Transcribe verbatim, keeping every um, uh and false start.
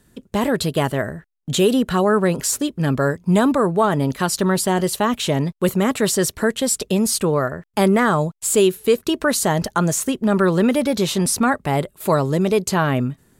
better together. J D Power ranks Sleep Number number one in customer satisfaction with mattresses purchased in-store. And now, save fifty percent on the Sleep Number Limited Edition Smart Bed for a limited time.